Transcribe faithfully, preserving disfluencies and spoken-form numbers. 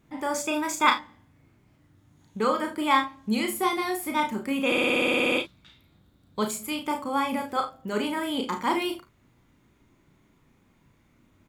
担当していました。朗読やニュースアナウンスが得意です。落ち着いた声色とノリのいい明るい